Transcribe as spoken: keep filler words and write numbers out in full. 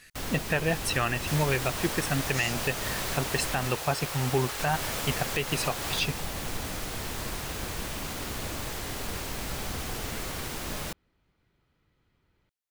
e per reazione si muoveva più pesantemente, calpestando quasi con voluttà i tappeti soffici.